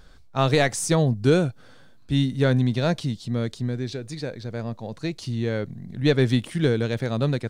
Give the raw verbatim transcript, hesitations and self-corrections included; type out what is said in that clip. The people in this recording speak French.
en réaction de... Puis il y a un immigrant qui, qui m'a qui m'a déjà dit que j'avais rencontré, qui, euh, lui, avait vécu le, le référendum de